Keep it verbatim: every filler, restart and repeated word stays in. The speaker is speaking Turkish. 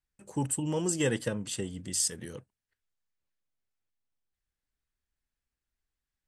kurtulmamız gereken bir şey gibi hissediyorum.